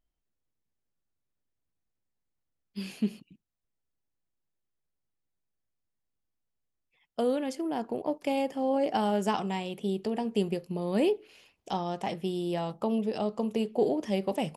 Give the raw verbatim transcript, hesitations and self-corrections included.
Ừ, nói chung là cũng ok thôi. Ờ, dạo này thì tôi đang tìm việc mới. Ờ, tại vì ờ, công vi- ờ, công ty cũ thấy có vẻ